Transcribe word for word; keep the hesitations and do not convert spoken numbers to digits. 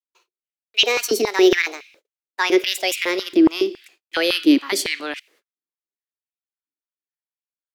내가 진실로 너희에게 말한다. 너희가 그리스도의 사람이기 때문에 너희에게 받으실 물